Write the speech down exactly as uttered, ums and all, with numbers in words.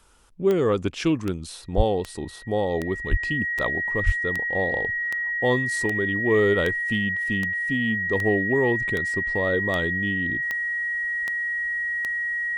Where are the children, small, so small, with my teeth that will crush them all? On so many wood I feed, feed, feed, the whole world can't supply my need.